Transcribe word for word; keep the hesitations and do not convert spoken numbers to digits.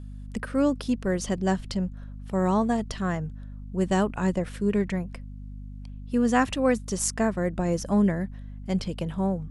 The cruel keepers had left him for all that time without either food or drink. He was afterwards discovered by his owner and taken home.